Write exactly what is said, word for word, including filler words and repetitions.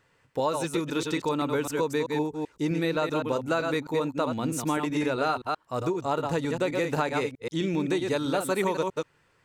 Positive ದೃಷ್ಟಿಕೋನ ಬೆಳ್ಸ್ಕೋಬೇಕು, ಇನ್ಮೇಲಾದ್ರೂ ಬದ್ಲಾಗ್ಬೇಕು ಅಂತ ಮನ್ಸ್ ಮಾಡಿದೀರಲ್ಲ, ಅದು ಅರ್ಧ ಯುದ್ಧ ಗೆದ್ದ ಹಾಗೆ. ಇನ್ ಮುಂದೆ ಎಲ್ಲ ಸರಿ ಹೋಗುತ್ತೆ.